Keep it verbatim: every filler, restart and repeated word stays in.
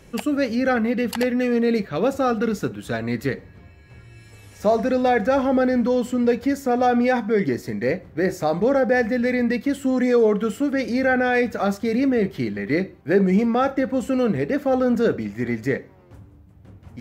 Ordusu ve İran hedeflerine yönelik hava saldırısı düzenledi. Saldırılarda Hama'nın doğusundaki Salamiyah bölgesinde ve Sambora beldelerindeki Suriye ordusu ve İran'a ait askeri mevkileri ve mühimmat deposunun hedef alındığı bildirildi.